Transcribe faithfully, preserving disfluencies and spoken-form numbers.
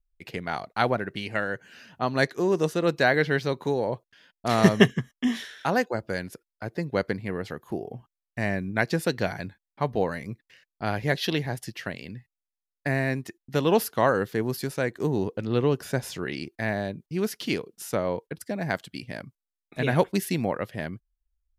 it came out. I wanted to be her. I'm like, ooh, those little daggers are so cool. Um, I like weapons. I think weapon heroes are cool. And not just a gun. How boring. Uh, he actually has to train. And the little scarf, it was just like, ooh, a little accessory. And he was cute. So it's going to have to be him. And yeah. I hope we see more of him.